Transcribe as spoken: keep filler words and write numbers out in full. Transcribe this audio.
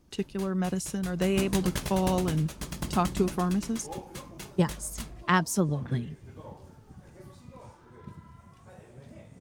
particular medicine, are they able to call and talk to a pharmacist? Yes, absolutely.